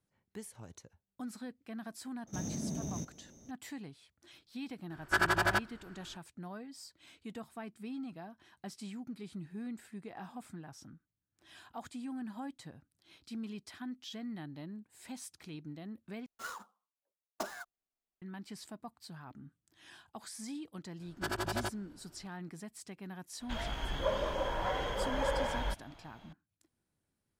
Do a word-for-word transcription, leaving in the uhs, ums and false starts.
Bis heute. Unsere Generation hat manches verbockt. Natürlich. Jede Generation leidet und erschafft Neues, jedoch weit weniger, als die jugendlichen Höhenflüge erhoffen lassen. Auch die Jungen heute, die militant gendernden, festklebenden, Welt manches verbockt zu haben. Auch sie unterliegen diesem sozialen Gesetz der Generationsabfolge. Zunächst die Selbstanklagen.